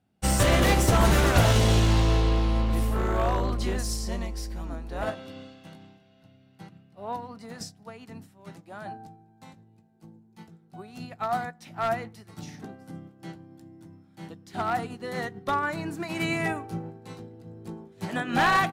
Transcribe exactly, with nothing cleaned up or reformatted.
Cynics on the run. If we're all just cynics, come undone. All just waiting for the gun. We are tied to the truth, the tie that binds me to you. And I'm